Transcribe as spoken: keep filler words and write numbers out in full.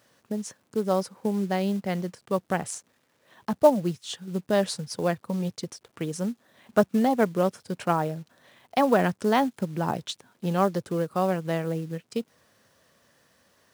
to those whom they intended to oppress, upon which the persons were committed to prison, but never brought to trial, and were at length obliged, in order to recover their liberty,